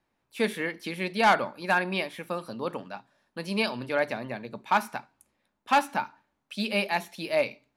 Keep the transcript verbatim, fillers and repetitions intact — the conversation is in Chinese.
确实，其实第二种意大利面是分很多种的。那今天我们就来讲一讲这个 pasta。pasta，P A S T A，